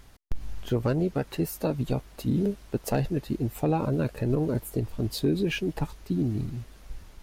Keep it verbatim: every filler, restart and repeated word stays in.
Giovanni Battista Viotti bezeichnete ihn voller Anerkennung als den französischen Tartini.